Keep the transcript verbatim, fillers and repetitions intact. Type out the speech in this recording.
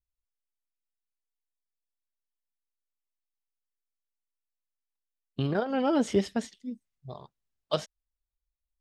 No, no, no, sí es fácil. No. O